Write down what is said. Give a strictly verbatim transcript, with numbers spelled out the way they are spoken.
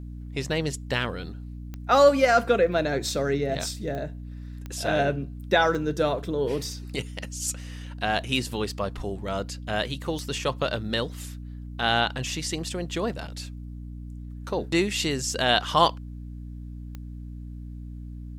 His name is Darren. Oh, yeah, I've got it in my notes. Sorry, yes, yeah. yeah. So, um, Darren the Dark Lord. Yes. Uh, he's voiced by Paul Rudd. Uh, he calls the shopper a MILF, uh, and she seems to enjoy that. Cool. Douche is uh, heart...